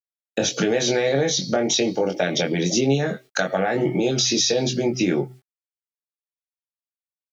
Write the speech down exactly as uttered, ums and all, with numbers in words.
Els primers negres van ser importats a Virgínia cap a l'any mil sis-cents vint-i-u.